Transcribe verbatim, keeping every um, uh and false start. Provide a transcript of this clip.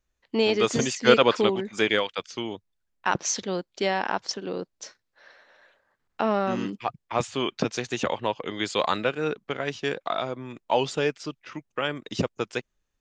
Nee, Und das das finde ich ist gehört aber zu einer wirklich cool. guten Serie auch dazu. Absolut, ja, absolut. Hm, Ähm, ha hast du tatsächlich auch noch irgendwie so andere Bereiche, ähm, außer jetzt so True Crime? Ich habe tatsächlich